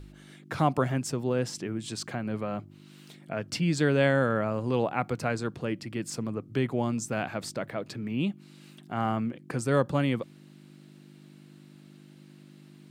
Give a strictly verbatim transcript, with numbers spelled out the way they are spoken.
comprehensive list. It was just kind of a, a teaser there, or a little appetizer plate to get some of the big ones that have stuck out to me, because um, there are plenty of